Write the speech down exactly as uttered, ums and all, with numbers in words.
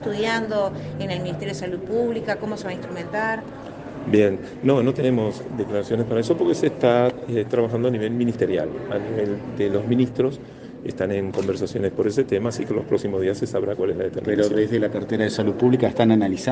estudiando en el Ministerio de Salud Pública? ¿Cómo se va a instrumentar? Bien, no, no tenemos declaraciones para eso porque se está eh, trabajando a nivel ministerial, a nivel de los ministros. Están en conversaciones por ese tema, así que los próximos días se sabrá cuál es la determinación. Pero desde la cartera de Salud Pública están analizando